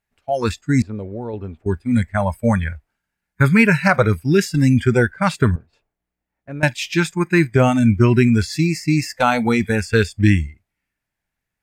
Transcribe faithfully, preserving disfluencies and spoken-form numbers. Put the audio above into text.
tallest trees in the world in Fortuna, California, have made a habit of listening to their customers. And that's just what they've done in building the C C Skywave S S B.